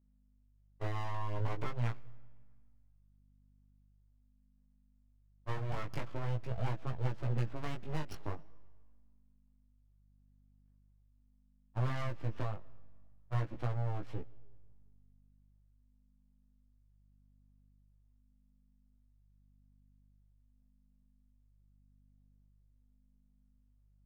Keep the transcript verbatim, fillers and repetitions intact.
Euh, la dernière. Au moins quatre-vingts épisodes, la fin, la fin des quatre-vingts épisodes, je crois. Ouais, c'est ça. Ouais, c'est pas bon aussi.